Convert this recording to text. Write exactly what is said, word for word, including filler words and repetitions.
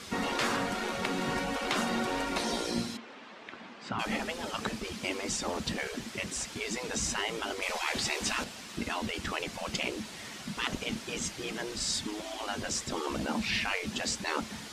So having a look at the M S R two, it's using the same millimeter wave sensor, the L D twenty-four ten, but it is even smaller this time, and I'll show you just now.